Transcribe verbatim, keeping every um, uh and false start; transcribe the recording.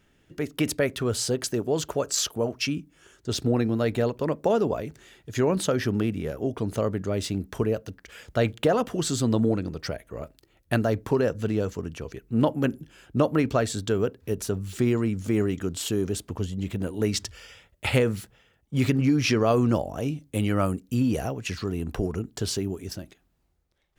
It gets back to a six. It was quite squelchy this morning when they galloped on it. By the way, if you're on social media, Auckland Thoroughbred Racing put out the they gallop horses in the morning on the track, right? And they put out video footage of it. Not many, not many places do it. It's a very, very good service because you can at least have you can use your own eye and your own ear, which is really important, to see what you think.